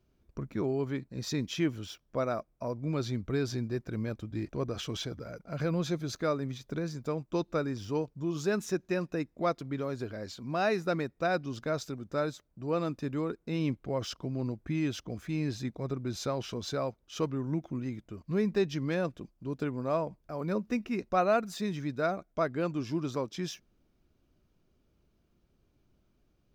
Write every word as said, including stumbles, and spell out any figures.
porque houve incentivos para algumas empresas em detrimento de toda a sociedade. A renúncia fiscal em vinte e três, então, totalizou duzentos e setenta e quatro bilhões de reais, mais da metade dos gastos tributários do ano anterior em impostos, como no P I S, CONFINS e contribuição social sobre o lucro líquido. No entendimento do tribunal, a União tem que parar de se endividar pagando juros altíssimos